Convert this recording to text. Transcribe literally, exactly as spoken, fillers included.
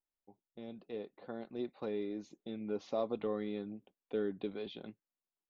And it currently plays in the Salvadorian Third Division.